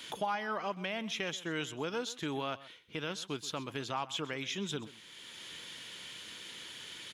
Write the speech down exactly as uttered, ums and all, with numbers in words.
Choir of Manchester is with us to uh, hit us with some of his observations and